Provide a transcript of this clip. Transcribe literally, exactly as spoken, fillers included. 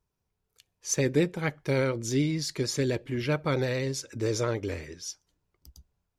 Ses détracteurs disent que c'est la plus japonaise des anglaises.